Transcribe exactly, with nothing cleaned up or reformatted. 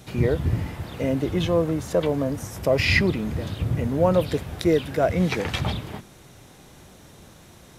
here, and the Israeli settlements start shooting them, and one of the kids got injured.